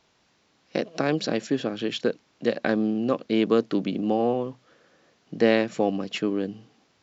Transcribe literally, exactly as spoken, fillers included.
at times I feel frustrated that I'm not able to be more there for my children